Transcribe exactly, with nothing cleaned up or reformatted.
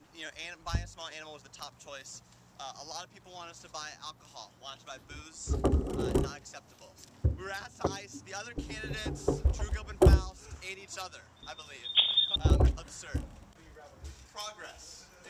you know, and buying a small animal was the top choice. Uh, a lot of people want us to buy alcohol, want us to buy booze, uh, not acceptable. We were asked to ice. The other candidates, Drew Gilpin Faust, ate each other, I believe. Um, absurd. Progress.